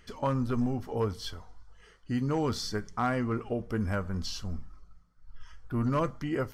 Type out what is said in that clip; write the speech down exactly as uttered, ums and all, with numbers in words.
on the move also. He knows that I will open heaven soon. Do not be afraid.